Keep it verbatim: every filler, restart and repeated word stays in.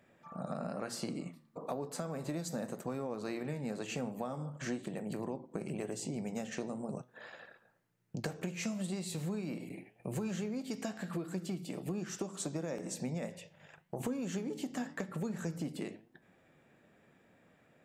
э, России. А вот самое интересное, это твое заявление, зачем вам, жителям Европы или России, менять шило-мыло. Да при чем здесь вы? Вы живите так, как вы хотите. Вы что собираетесь менять? Вы живите так, как вы хотите.